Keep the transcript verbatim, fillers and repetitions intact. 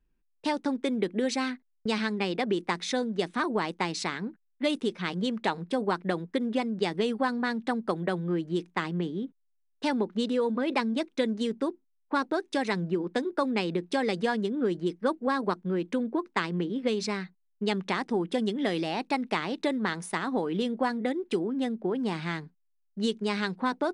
Theo thông tin được đưa ra, nhà hàng này đã bị tạc sơn và phá hoại tài sản, gây thiệt hại nghiêm trọng cho hoạt động kinh doanh và gây hoang mang trong cộng đồng người Việt tại Mỹ. Theo một video mới đăng nhất trên YouTube, Khoa cho rằng vụ tấn công này được cho là do những người Việt gốc Hoa hoặc người Trung Quốc tại Mỹ gây ra, nhằm trả thù cho những lời lẽ tranh cãi trên mạng xã hội liên quan đến chủ nhân của nhà hàng. Việc nhà hàng Khoa